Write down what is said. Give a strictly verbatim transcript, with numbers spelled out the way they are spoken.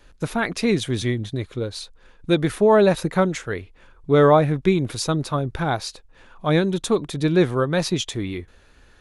"The fact is," resumed Nicholas, "that before I left the country, where I have been for some time past, I undertook to deliver a message to you."